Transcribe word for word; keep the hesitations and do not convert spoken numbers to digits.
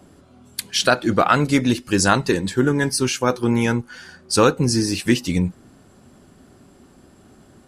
Statt über angeblich brisante Enthüllungen zu schwadronieren, sollten Sie sich wichtigen